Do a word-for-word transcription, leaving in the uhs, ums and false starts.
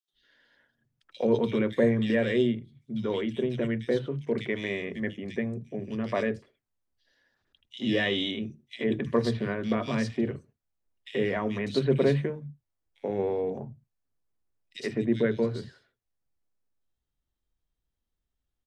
O, o tú le puedes enviar, hey, doy treinta mil pesos porque me, me pinten un- una pared. Y ahí el, el profesional va, va a decir, eh, aumento ese precio o ese tipo de cosas.